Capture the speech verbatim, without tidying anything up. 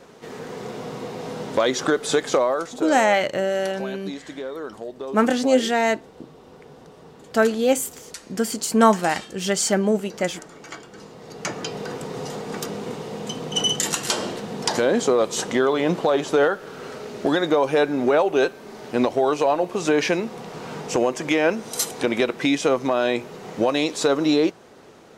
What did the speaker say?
W ogóle um, mam wrażenie, że to jest dosyć nowe, że się mówi też. Okay, so that's securely in place there. We're going to go ahead and weld it in the horizontal position. So once again, going to get a piece of my one eighth seventy-eight.